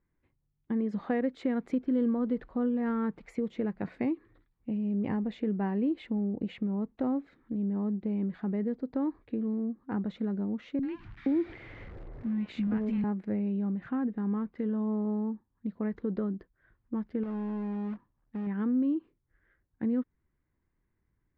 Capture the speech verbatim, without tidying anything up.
אני זוכרת שרציתי ללמוד את כל הטקסיות של הקפה מאבא של בעלי, שהוא איש מאוד טוב, אני מאוד מכבדת אותו, כאילו אבא של הגרוש שלי. שבאתי אליו יום אחד ואמרתי לו, אני קוראת לו דוד, אמרתי לו, עמי, אני